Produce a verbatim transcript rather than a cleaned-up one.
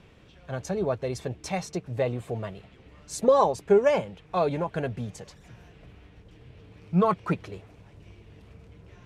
And I'll tell you what, that is fantastic value for money. Smiles per rand. Oh, you're not going to beat it. Not quickly.